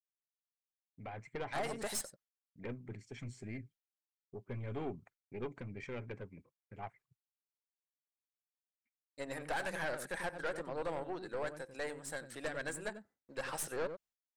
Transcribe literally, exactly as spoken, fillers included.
بعد كده عادي حدث بتحصل. جاب بلاي ستيشن ثري، وكان يا دوب يا دوب كان بيشغل جاتا فيفا بالعافيه. يعني انت عندك على فكره لحد دلوقتي الموضوع ده موجود، اللي هو انت تلاقي مثلا في لعبه نازله ده حصريات